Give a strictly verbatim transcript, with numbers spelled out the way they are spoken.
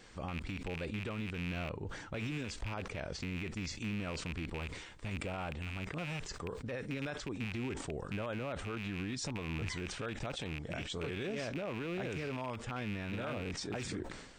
on people that you don't even know. Like even this podcast, and you get these emails from people like, "Thank God," and I'm like, "Well, that's great. That, you know, that's what you do it for." No, I know. I've heard you read some of them. It's, it's very touching. Actually, it is. Yeah, no, it really is. I get them all the time, man. No, it's. it's I,